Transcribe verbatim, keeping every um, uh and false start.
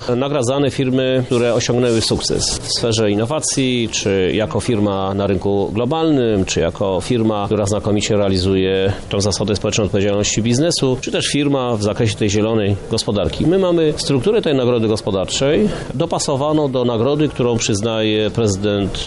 nagradzane firmy, które osiągnęły sukces w sferze innowacji, czy jako firma na rynku globalnym, czy jako firma, która znakomicie realizuje tą zasadę społecznej odpowiedzialności biznesu, czy też firma w zakresie tej zielonej gospodarki. My mamy strukturę tej nagrody gospodarczej dopasowaną do nagrody, którą przyznaje prezydent